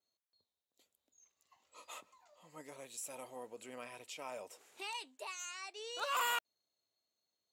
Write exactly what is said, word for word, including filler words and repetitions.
Oh my god, I just had a horrible dream. I had a child. Hey, Daddy! Ah!